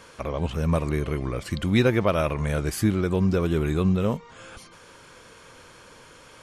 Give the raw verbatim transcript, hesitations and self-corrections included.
vamos a llamarle irregular, si tuviera que pararme a decirle dónde va a llover y dónde no,